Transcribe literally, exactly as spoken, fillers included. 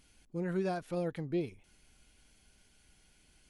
Wonder who that feller can be.